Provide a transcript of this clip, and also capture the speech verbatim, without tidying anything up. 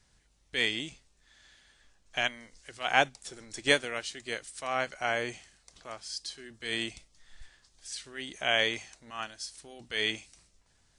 B, and if I add to them together I should get five A plus two B, three A minus four B